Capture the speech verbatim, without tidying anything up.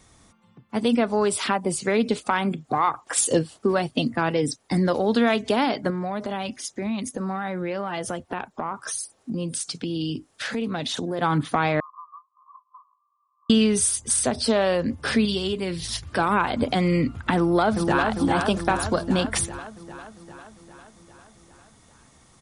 I think I've always had this very defined box of who I think God is. And the older I get, the more that I experience, the more I realize like that box needs to be pretty much lit on fire. He's such a creative God, and I love that. And I think that's what makes